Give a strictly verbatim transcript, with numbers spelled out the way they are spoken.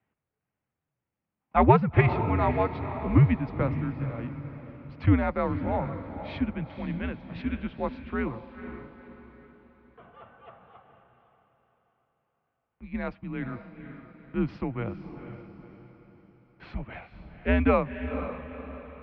I wasn't patient when I watched the movie this past Thursday night. It was two and a half hours long. It should have been twenty minutes. I should have just watched the trailer. You can ask me later. It was so bad. So bad. And, uh...